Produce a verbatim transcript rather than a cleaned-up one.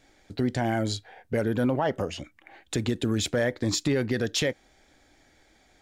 three times better than a white person to get the respect and still get a check.